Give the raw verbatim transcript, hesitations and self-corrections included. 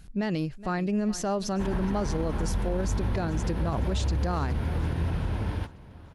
Many, finding themselves under the muzzle of this forest of guns, did not wish to die.